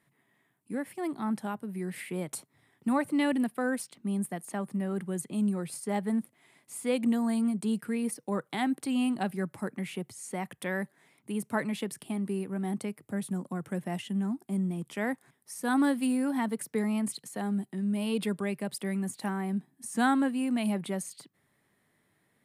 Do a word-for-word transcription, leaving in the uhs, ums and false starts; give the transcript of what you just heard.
You're feeling on top of your shit. North node in the first means that south node was in your seventh, signaling decrease or emptying of your partnership sector. These partnerships can be romantic, personal, or professional in nature. Some of you have experienced some major breakups during this time. Some of you may have just